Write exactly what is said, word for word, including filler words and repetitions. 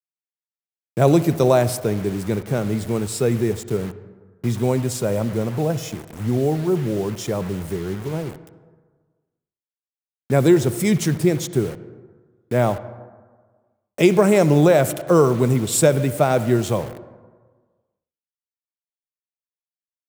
Now look at the last thing that he's going to come. He's going to say this to him. He's going to say, I'm going to bless you. Your reward shall be very great. Now there's a future tense to it. Now, Abraham left Ur when he was seventy-five years old.